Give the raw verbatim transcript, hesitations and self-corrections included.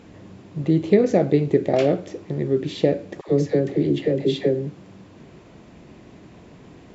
Details are being developed and it will be shared closer to each edition.